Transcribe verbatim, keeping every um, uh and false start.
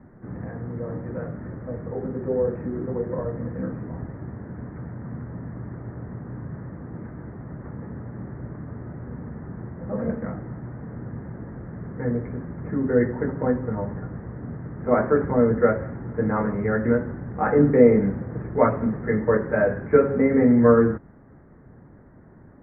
And we argue that that's opened the door to the waiver argument in response. Okay. May I make two very quick points, and I'll. So I first want to address the nominee argument. Uh, in Bain, the Washington Supreme Court said just naming M E R S